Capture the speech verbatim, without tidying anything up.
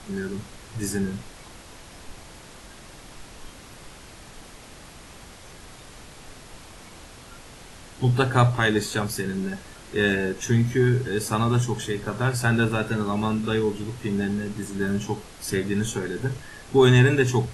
düşünüyorum dizinin. Mutlaka paylaşacağım seninle. E, çünkü e, sana da çok şey katar. Sen de zaten zamanda yolculuk filmlerini, dizilerini çok sevdiğini söyledin. Bu önerin de çok